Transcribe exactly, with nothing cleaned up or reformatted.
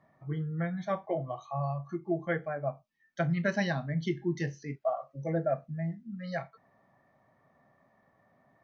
วินแม่งชอบโกงราคาคือกูเคยไปแบบจากนี้ไปสยามแม่งคิดกูเจ็ดสิบอ่ะกูก็เลยแบบไม่ไม่อยาก